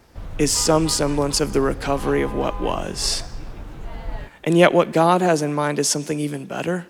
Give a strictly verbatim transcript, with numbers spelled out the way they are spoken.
is some semblance of the recovery of what was. And yet what God has in mind is something even better.